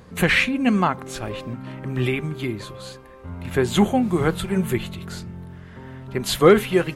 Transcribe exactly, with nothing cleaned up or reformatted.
Verschiedene Markenzeichen im Leben Jesus. Die Versuchung gehört zu den wichtigsten. Dem zwölfjährigen